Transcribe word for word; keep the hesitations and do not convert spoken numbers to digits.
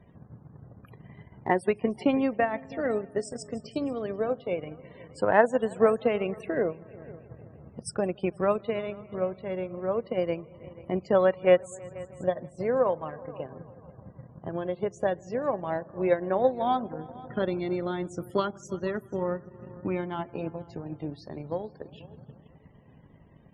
As we continue back through, this is continually rotating. So as it is rotating through, it's going to keep rotating, rotating, rotating until it hits that zero mark again. And when it hits that zero mark, we are no longer cutting any lines of flux, so therefore we are not able to induce any voltage.